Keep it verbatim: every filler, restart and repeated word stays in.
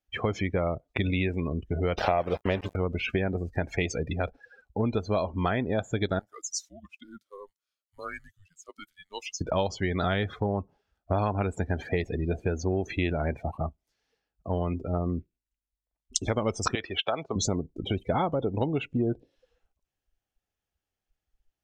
ich häufiger gelesen und gehört habe, dass Menschen darüber beschweren, dass es kein Face I D hat. Und das war auch mein erster Gedanke, als sie es vorgestellt haben. Meine Güte, jetzt habt ihr die Notch, das sieht aus wie ein iPhone. Warum hat es denn kein Face I D? Das wäre so viel einfacher. Und ähm, ich habe, als das Gerät hier stand, so ein bisschen damit natürlich gearbeitet und rumgespielt.